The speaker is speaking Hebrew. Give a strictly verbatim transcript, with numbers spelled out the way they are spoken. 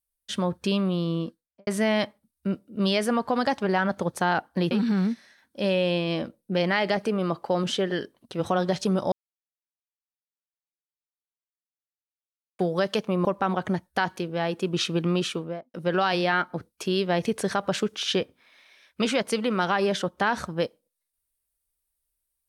משמעותי מאיזה, מאיזה מקום הגעת ולאן את רוצה להתחיל. Mm-hmm. בעיניי הגעתי ממקום של, כביכול הרגשתי מאוד פורקת, מכל פעם רק נתתי והייתי בשביל מישהו ו- ולא היה אותי, והייתי צריכה פשוט שמישהו יציב לי מראה יש אותך,